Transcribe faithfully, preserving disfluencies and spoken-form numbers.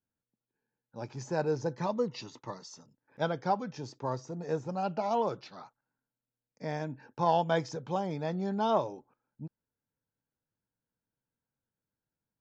Like he said, is a covetous person. And a covetous person is an idolater. And Paul makes it plain. And you know,